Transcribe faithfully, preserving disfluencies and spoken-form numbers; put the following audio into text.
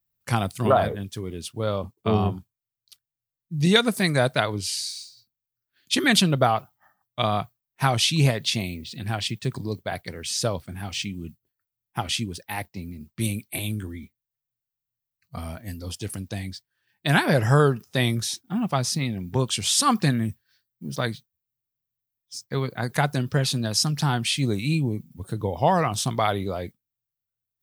kind of thrown right. that into it as well. Mm-hmm. Um, the other thing that I thought was, she mentioned about uh, how she had changed and how she took a look back at herself and how she would, how she was acting and being angry uh, and those different things. And I had heard things, I don't know if I've seen it in books or something. It was like, it was, I got the impression that sometimes Sheila E. would, would could go hard on somebody like,